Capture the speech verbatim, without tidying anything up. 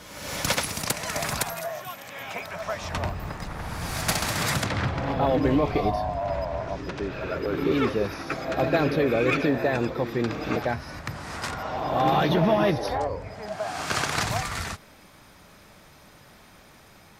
Keep the pressure on. Oh, I've been rocketed. Jesus. I'm down two though, there's two down coughing in the gas. Oh, I survived!